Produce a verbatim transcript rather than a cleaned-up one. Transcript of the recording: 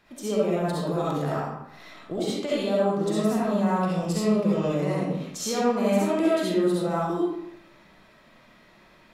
지역에만 적용합니다. 오십 대 이하로 무증상이나 경증인 경우에는 지역 내 선별진료소나 호흡